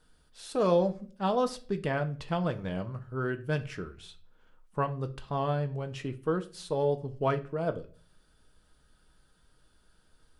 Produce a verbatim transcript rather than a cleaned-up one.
So Alice began telling them her adventures from the time when she first saw the White Rabbit.